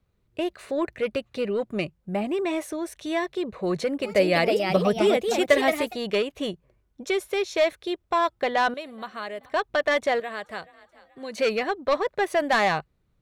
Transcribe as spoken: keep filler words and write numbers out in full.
एक food critic के रूप में, मैंने महसूस किया कि भोजन की तैयारी बहुत ही अच्छी तरह से की गई थी, जिससे शेफ की पाक कला में महारत का पता चल रहा था। मुझे यह बहुत पसंद आया।